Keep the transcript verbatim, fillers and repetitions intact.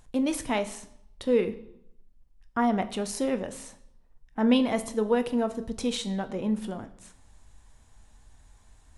In this case, too, I am at your service. I mean as to the working of the petition, not the influence.